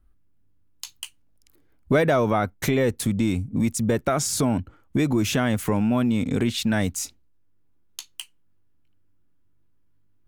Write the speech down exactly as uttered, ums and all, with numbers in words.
Weather over clear today with better sun wey go shine from morning reach night.